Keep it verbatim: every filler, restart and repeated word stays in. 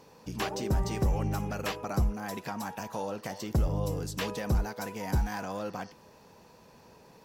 मची मची phone number रपर अपना आईडी का माटा खोल कैची फ्लोज मुझे माला करके आना रोल बट